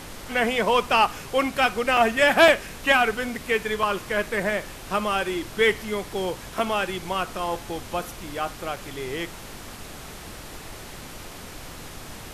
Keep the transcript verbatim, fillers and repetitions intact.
नहीं होता। उनका गुनाह यह है कि अरविंद केजरीवाल कहते हैं हमारी बेटियों को, हमारी माताओं को बस की यात्रा के लिए एक